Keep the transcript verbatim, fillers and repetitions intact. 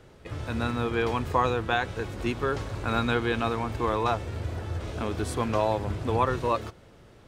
And then there'll be one farther back that's deeper, and then there'll be another one to our left. And we'll just swim to all of them. The water's a lot